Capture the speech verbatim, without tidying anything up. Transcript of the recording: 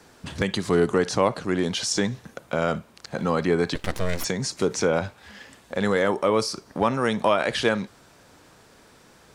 Thank you for your great talk. Really interesting. Um, had no idea that you prepare things, but uh, anyway, I, I was wondering. Oh, actually, I'm.